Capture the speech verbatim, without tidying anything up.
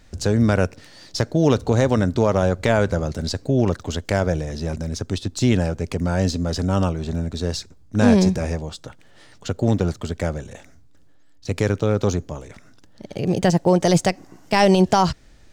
Sä ymmärrät, sä kuulet, kun hevonen tuodaan jo käytävältä, niin sä kuulet, kun se kävelee sieltä, niin sä pystyt siinä jo tekemään ensimmäisen analyysin ennen kuin sä edes näet mm. sitä hevosta. Kun sä kuuntelet, kun se kävelee. Se kertoo jo tosi paljon. Mitä sä kuuntelit sitä käynnin tahtia?